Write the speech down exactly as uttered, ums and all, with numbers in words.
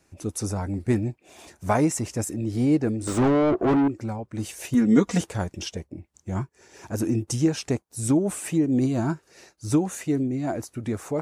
sozusagen bin, weiß ich, dass in jedem so unglaublich viel Möglichkeiten stecken. Ja, also in dir steckt so viel mehr, so viel mehr, als du dir vorstellst.